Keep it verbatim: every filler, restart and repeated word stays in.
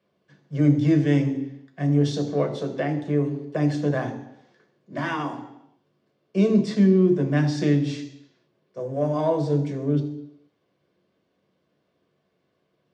your giving and your support. So thank you. Thanks for that. Now, into the message, the walls of Jerusalem.